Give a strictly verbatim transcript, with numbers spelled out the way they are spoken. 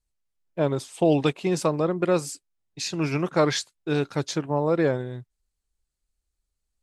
Yani soldaki insanların biraz işin ucunu karış, e, kaçırmaları yani.